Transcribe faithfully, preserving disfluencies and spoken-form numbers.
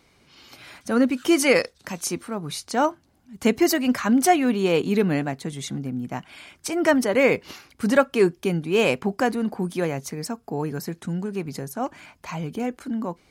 자, 오늘 빅퀴즈 같이 풀어보시죠. 대표적인 감자 요리의 이름을 맞춰주시면 됩니다. 찐 감자를 부드럽게 으깬 뒤에 볶아둔 고기와 야채를 섞고 이것을 둥글게 빚어서 달걀 푼 것